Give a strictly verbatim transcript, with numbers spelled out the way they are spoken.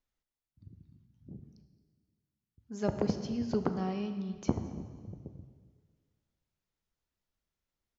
запусти зубная нить